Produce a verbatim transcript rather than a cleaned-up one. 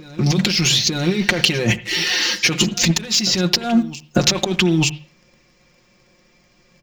вътрешностите, нали, как и да е. Защото в интерес истината, на това, което